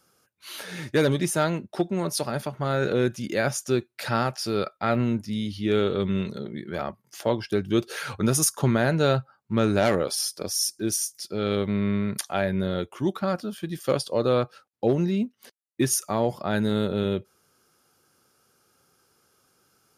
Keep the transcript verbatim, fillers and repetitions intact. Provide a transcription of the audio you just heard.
Ja, dann würde ich sagen, gucken wir uns doch einfach mal äh, die erste Karte an, die hier ähm, ja, vorgestellt wird. Und das ist Commander Malaris. Das ist ähm, eine Crew-Karte für die First Order Only. Ist auch eine äh,